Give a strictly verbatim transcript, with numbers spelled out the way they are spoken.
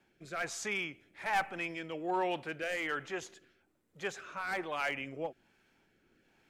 I see happening in the world today are just, just highlighting what